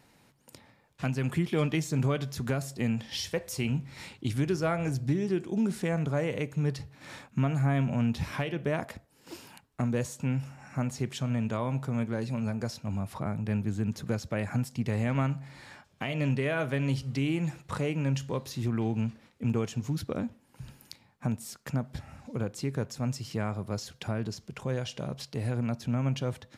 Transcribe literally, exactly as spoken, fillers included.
Anselm Küchler und ich sind heute zu Gast in Schwetzing. Ich würde sagen, es bildet ungefähr ein Dreieck mit Mannheim und Heidelberg. Am besten, Hans hebt schon den Daumen, können wir gleich unseren Gast nochmal fragen, denn wir sind zu Gast bei Hans-Dieter Hermann, einen der, wenn nicht den prägenden Sportpsychologen im deutschen Fußball. Hans, knapp oder circa zwanzig Jahre warst du Teil des Betreuerstabs der Herren-Nationalmannschaft.